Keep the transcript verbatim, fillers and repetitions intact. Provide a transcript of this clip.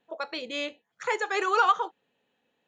ปกติดีใครจะไปรู้หรอว่าเขา